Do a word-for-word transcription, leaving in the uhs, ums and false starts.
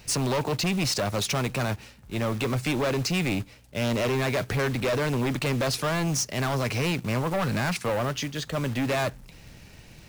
some local T V stuff. I was trying to kind of, you know, get my feet wet in T V. And Eddie and I got paired together, and then we became best friends. And I was like, hey, man, we're going to Nashville. Why don't you just come and do that?